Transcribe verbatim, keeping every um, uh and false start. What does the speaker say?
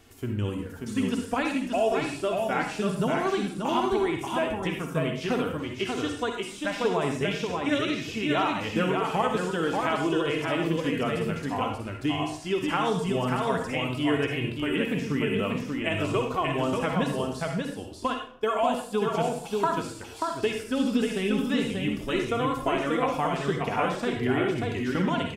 familiar. familiar. See, despite, See, despite all these sub-factions, no one really no operates really that different from each other. From each it's other. just like it's specialization. Like, you know, look at G D I. Their harvesters have little infantry guns on their top. The Steel Talons ones are tankier that can put infantry in them, and the Zocom ones have missiles. But they're all still just harvesters. They still do the same thing. You place on a refinery, a harvester gathers Tiberium, and get your money.